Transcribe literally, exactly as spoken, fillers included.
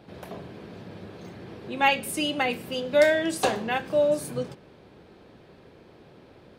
You might see my fingers or knuckles look